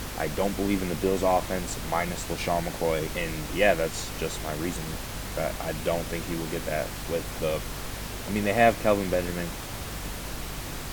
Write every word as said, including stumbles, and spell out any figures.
I don't believe in the Bills' offense minus LeSean McCoy, and yeah, that's just my reason that I don't think he will get that with the. I mean, they have Kelvin Benjamin.